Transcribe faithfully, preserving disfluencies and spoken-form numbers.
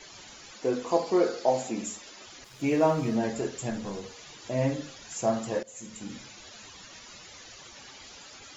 the corporate office, Geylang United Temple, and Suntec City.